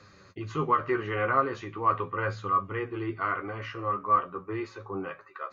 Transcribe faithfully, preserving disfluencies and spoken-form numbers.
Il suo quartier generale è situato presso la Bradley Air National Guard Base, Connecticut.